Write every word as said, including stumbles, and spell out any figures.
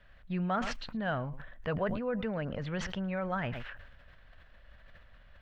You must know that what you are doing is risking your life.